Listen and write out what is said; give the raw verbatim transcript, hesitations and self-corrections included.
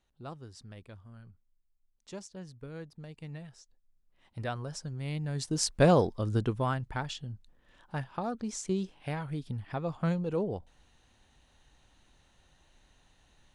Lovers make a home, just as birds make a nest, and unless a man knows the spell of the divine passion, I hardly see how he can have a home at all.